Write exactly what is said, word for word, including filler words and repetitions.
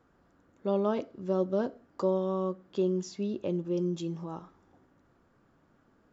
Lloyd Valberg Goh Keng Swee and Wen Jinhua